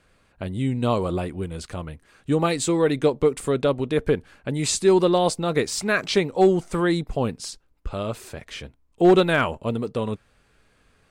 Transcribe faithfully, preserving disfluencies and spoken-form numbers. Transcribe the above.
and you know a late winner's coming. Your mate's already got booked for a double dipping, and you steal the last nugget, snatching all three points. Perfection. Order now on the McDonald's.